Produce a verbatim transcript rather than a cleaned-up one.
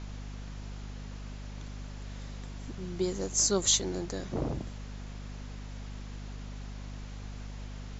безотцовщина да